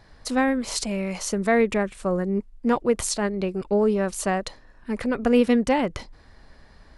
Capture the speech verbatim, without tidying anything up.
It's very mysterious and very dreadful, and notwithstanding all you have said, I cannot believe him dead.